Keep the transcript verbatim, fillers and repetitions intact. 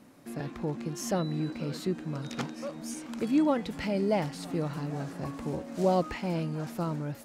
pork in some U K supermarkets. If you want to pay less for your high welfare pork while paying your farmer a